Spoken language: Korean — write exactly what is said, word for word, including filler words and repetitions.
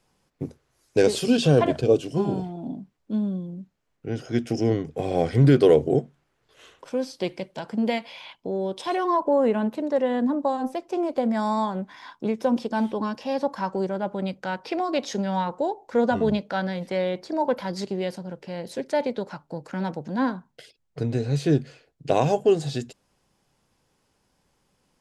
내가 그 술을 잘 촬영, 못해가지고 어, 음, 그래서 그게 조금 아 힘들더라고. 그럴 수도 있겠다. 근데 뭐 촬영하고 이런 팀들은 한번 세팅이 되면 일정 기간 동안 계속 가고 이러다 보니까 팀워크가 중요하고 그러다 음. 보니까는 이제 팀워크를 다지기 위해서 그렇게 술자리도 갖고 그러나 보구나. 근데 사실 나하고는 사실